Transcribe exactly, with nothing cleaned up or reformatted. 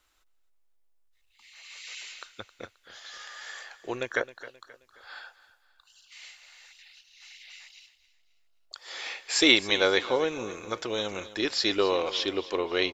Una ca- Sí, mira, de joven, no te voy a mentir, sí lo, sí lo probé y